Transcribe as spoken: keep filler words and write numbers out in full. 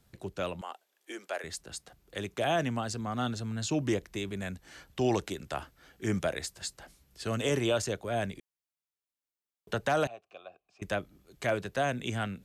vaikutelma ympäristöstä. Eli äänimaisema on aina semmoinen subjektiivinen tulkinta ympäristöstä. Se on eri asia kuin ääni. Mutta tällä hetkellä sitä käytetään ihan